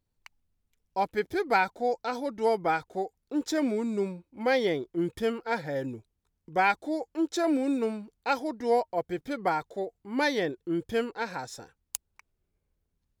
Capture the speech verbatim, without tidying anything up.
Ɔpepe baako ahodoɔ baako nkyɛmu num ma yɛn mpem ahanu. Baako nkyɛmu num ahodoɔ ɔpepe baako ma yɛn mpem ahasa.